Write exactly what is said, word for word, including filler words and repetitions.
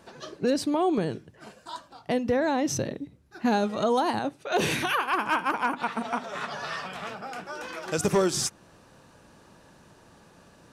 this moment and, dare I say, have a laugh. That's the first